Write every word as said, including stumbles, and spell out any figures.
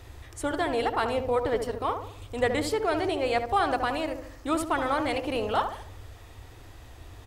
சுடு தண்ணியில் பன்னீர் போட்டு வச்சுருக்கோம். இந்த டிஷ்ஷுக்கு வந்து நீங்கள் எப்போ அந்த பன்னீர் யூஸ் பண்ணணும்னு நினைக்கிறீங்களோ